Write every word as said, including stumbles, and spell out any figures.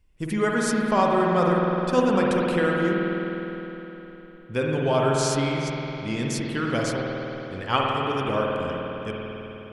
If you ever see father and mother, tell them I took care of you." Then the waters seized the insecure vessel, and out into the dark